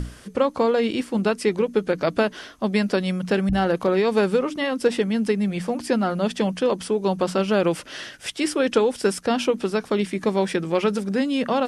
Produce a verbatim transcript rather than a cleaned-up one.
ProKolej i fundacje Grupy P K P objęto nim terminale kolejowe wyróżniające się między innymi funkcjonalnością czy obsługą pasażerów. W ścisłej czołówce z Kaszub zakwalifikował się dworzec w Gdyni oraz